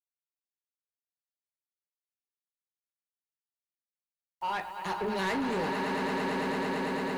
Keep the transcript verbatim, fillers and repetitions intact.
A, a un año.